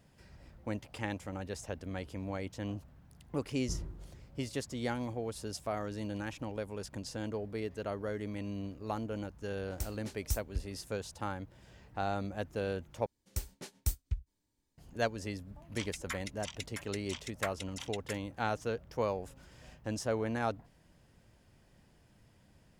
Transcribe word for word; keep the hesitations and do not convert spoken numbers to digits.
went to canter, and I just had to make him wait. And look, he's he's just a young horse as far as international level is concerned, albeit that I rode him in London at the Olympics. That was his first time um, at the top. That was his biggest event that particular year, two thousand fourteen, uh, twelve. And so we're now